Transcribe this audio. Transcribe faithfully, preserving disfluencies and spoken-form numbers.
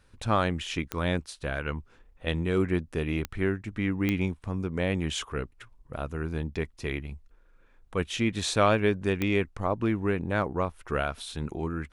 Times she glanced at him and noted that he appeared to be reading from the manuscript rather than dictating, but she decided that he had probably written out rough drafts in order